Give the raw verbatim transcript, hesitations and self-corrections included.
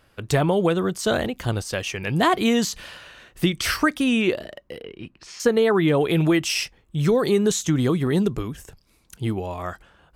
a demo, whether it's uh, any kind of session. And that is the tricky uh, scenario in which you're in the studio, you're in the booth, you are